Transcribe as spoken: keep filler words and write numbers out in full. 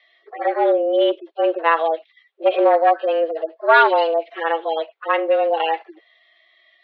whenever you need to think about like the inner workings of growing, it's kind of like I'm doing what I have to